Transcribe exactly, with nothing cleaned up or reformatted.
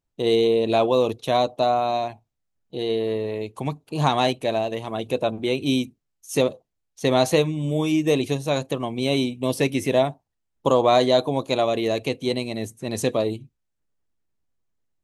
eh, el agua de horchata, eh, ¿cómo es que Jamaica, la de Jamaica también? Y se, se me hace muy deliciosa esa gastronomía y no sé, quisiera probar ya como que la variedad que tienen en, es- en ese país.